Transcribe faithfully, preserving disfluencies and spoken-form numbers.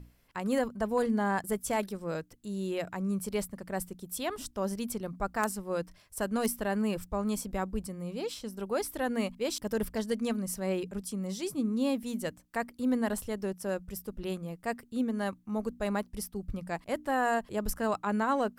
Они довольно затягивают, и они интересны как раз-таки тем, что зрителям показывают, с одной стороны, вполне себе обыденные вещи, с другой стороны, вещи, которые в каждодневной своей рутинной жизни не видят, как именно расследуется преступление, как именно могут поймать преступника. Это, я бы сказала, аналог